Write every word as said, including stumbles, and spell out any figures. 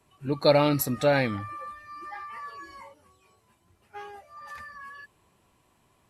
Look around sometime.